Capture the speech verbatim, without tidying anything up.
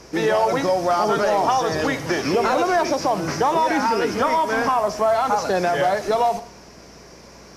Yeah, we go around the Hollis week then. Yo, let me ask you something. Y'all all these Y'all all from Hollis, right? I understand that, right? Y'all all